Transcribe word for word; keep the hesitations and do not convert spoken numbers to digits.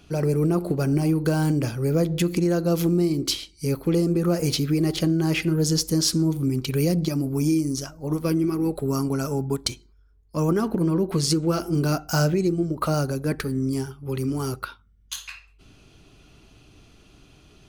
lwe lunaku bannayuganda lwe bajjukirira gavumenti ekulemberwa ekibiina kya National Resistance Movement lwe yajja mu buyinza oluvannyuma lw'okuwangula Obote. Olunaku luno lukuzibwa nga abiri mu mukaaga Gatonnya buli mwaka.